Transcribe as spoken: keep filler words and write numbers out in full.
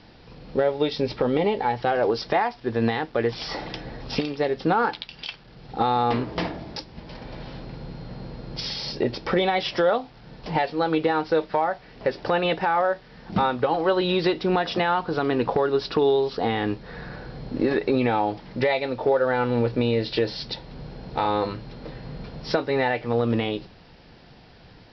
revolutions per minute. I thought it was faster than that, but it seems that it's not. Um, it's, it's a pretty nice drill. It hasn't let me down so far. It has plenty of power. Um, don't really use it too much now because I'm into cordless tools, and you know, dragging the cord around with me is just um, something that I can eliminate